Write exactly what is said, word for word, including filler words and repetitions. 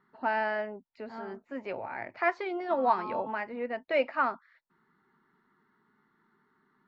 欢就是自己玩，它是那种网游嘛，就有点对抗。